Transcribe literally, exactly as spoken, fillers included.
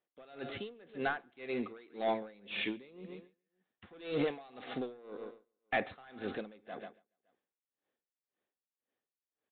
But on a team that's not getting great long-range shooting, putting him on the floor at times is going to make that work.